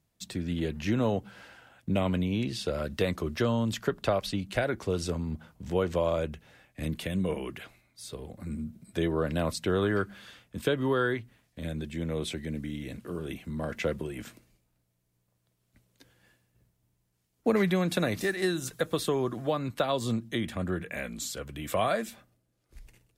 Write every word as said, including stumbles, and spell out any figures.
to the uh, Juno nominees, uh, Danko Jones, Cryptopsy, Cataclysm, Voivod, and Ken Mode. So and they were announced earlier in February, and the Junos are going to be in early March, I believe. What are we doing tonight? It is episode one thousand eight hundred seventy-five.